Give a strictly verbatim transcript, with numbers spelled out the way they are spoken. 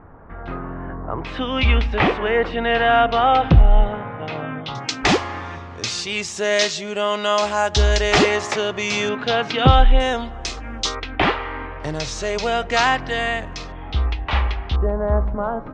I'm too used to switching it up. Oh, oh, oh. She says you don't know how good it is to be you, cause you're him. And I say, well, goddamn. Then ask myself.